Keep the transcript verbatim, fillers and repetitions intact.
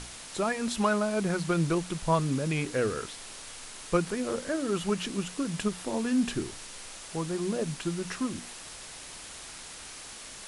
Science, my lad, has been built upon many errors, but they are errors which it was good to fall into, for they led to the truth.